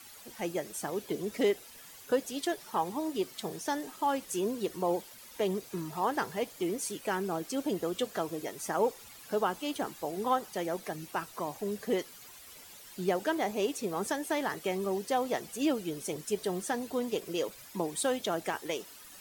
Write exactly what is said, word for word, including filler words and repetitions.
係人手短缺。佢指出，航空業重新開展業務並唔可能喺短時間內招聘到足夠嘅人手。佢話機場保安就有近百個空缺。而由今日起前往新西蘭嘅澳洲人，只要完成接種新冠疫苗，無需再隔離。